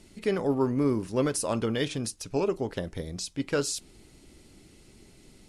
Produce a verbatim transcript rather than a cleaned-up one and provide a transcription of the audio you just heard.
Weaken or remove limits on donations to political campaigns because